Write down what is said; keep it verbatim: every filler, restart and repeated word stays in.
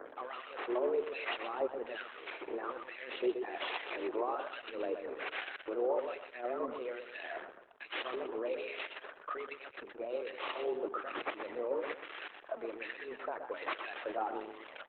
Around the slowly place rise the downs, down bare sheep paths, and broad undulations, with orb-like arrow here and there, and from it radiation, creeping up to gain and hold the crest of the hills of the amazing trackways of that forgotten